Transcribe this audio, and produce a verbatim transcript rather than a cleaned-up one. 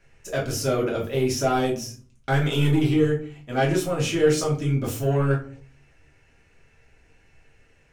episode of A-Sides. I'm Andy here, and I just want to share something before